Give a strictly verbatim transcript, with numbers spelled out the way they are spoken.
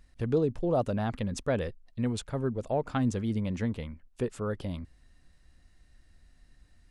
So Billy pulled out the napkin and spread it, and it was covered with all kinds of eating and drinking, fit for a king.